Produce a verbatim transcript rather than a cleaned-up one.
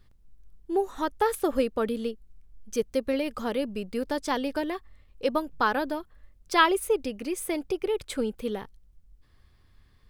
ମୁଁ ହତାଶ ହୋଇପଡ଼ିଲି, ଯେତେବେଳେ ଘରେ ବିଦ୍ୟୁତ ଚାଲିଗଲା ଏବଂ ପାରଦ ଚାଳିଶି ଡିଗ୍ରୀ ସେଣ୍ଟିଗ୍ରେଡ୍ ଛୁଇଁଥିଲା।